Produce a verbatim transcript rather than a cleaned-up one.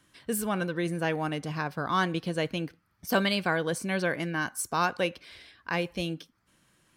This is one of the reasons I wanted to have her on, because I think so many of our listeners are in that spot. Like, I think